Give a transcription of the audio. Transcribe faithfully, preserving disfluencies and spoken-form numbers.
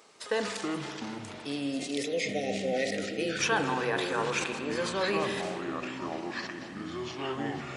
I izložba projekat Ipša, novi arheološki izazovi.